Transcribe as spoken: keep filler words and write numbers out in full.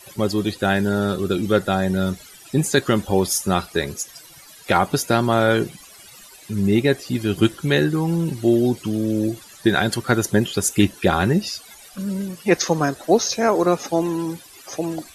mal so durch deine oder über deine Instagram-Posts nachdenkst, gab es da mal negative Rückmeldungen, wo du den Eindruck hattest, Mensch, das geht gar nicht? Jetzt von meinem Post her oder vom, vom